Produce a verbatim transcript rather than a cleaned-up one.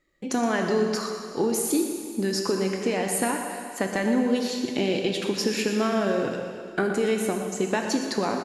Temps à d'autres aussi de se connecter à ça, ça t'a nourri et, et je trouve ce chemin euh, intéressant. C'est parti de toi.